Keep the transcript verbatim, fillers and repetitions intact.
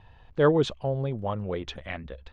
There was only one way to end it.